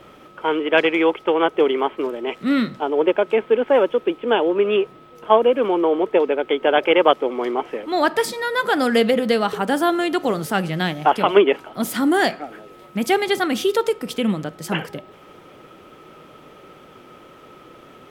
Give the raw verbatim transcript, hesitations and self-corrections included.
感じられる陽気となっておりますのでね、うん、あのお出かけする際はちょっといちまい多めに羽織れるものを持ってお出かけいただければと思います。もう私の中のレベルでは肌寒いどころの騒ぎじゃないね。あ、寒いですか？寒い、めちゃめちゃ寒い。ヒートテック着てるもんだって、寒くて。